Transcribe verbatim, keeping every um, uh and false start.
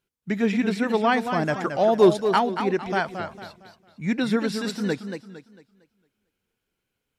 Because you deserve a lifeline after all those outdated platforms. You deserve a system that